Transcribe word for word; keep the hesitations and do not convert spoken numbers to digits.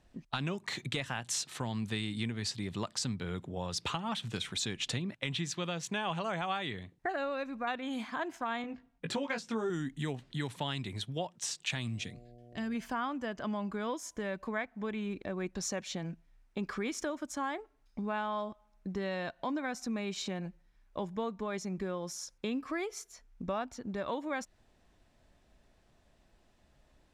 Anouk Gerrits from the University of Luxembourg was part of this research team, and she's with us now. Hello, how are you? Hello, everybody. I'm fine. Talk us through your, your findings. What's changing? Uh, we found that among girls, the correct body weight perception increased over time, while the underestimation of both boys and girls increased, but the overestimation